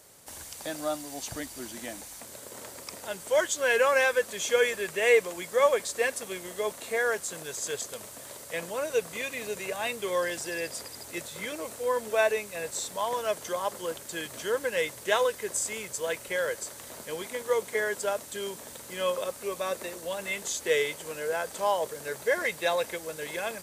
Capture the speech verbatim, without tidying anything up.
and run little sprinklers again. Unfortunately, I don't have it to show you today, but we grow extensively. We grow carrots in this system. And one of the beauties of the Eindor is that it's, it's uniform wetting and it's small enough droplet to germinate delicate seeds like carrots. And we can grow carrots up to, you know, up to about the one inch stage when they're that tall. And they're very delicate when they're young.